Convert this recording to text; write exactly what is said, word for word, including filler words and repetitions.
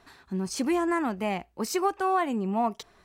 あの渋谷なのでお仕事終わりにも